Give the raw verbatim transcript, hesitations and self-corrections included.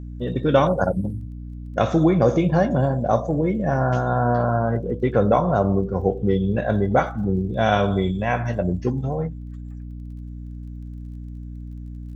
Vậy thì cứ đoán là đảo Phú Quý nổi tiếng thế mà, đảo Phú Quý, a, chỉ cần đoán là mình thuộc miền N miền Bắc, miền, à, miền Nam hay là miền Trung thôi.